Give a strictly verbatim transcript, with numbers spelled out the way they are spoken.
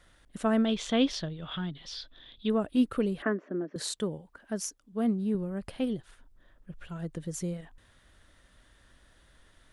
If I may say so, your highness, you are equally handsome as a stork as when you were a caliph, replied the vizier.